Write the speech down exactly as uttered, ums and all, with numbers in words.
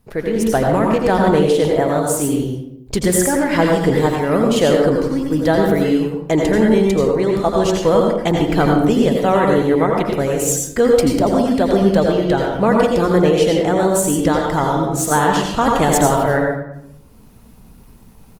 Produced by Market Domination L L C. To discover how you can have your own show completely done for you and turn it into a real published book and become the authority in your marketplace, go to w w w dot market domination l l c dot com slash podcast offer.